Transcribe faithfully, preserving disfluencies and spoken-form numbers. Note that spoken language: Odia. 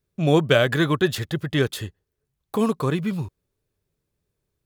ମୋ ବ୍ୟାଗ୍‌ରେ ଗୋଟେ ଝିଟିପିଟି ଅଛି । କ'ଣ କରିବି ମୁଁ?